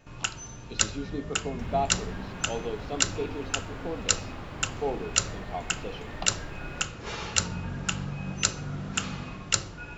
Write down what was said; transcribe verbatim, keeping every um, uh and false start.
This is usually performed backwards, although some skaters have performed this forwards in competition.